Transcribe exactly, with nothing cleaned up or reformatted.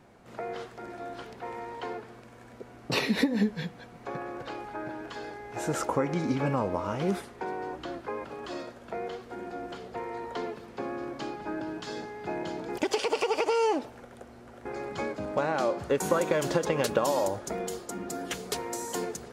Is this corgi even alive? Wow, it's like I'm touching a doll.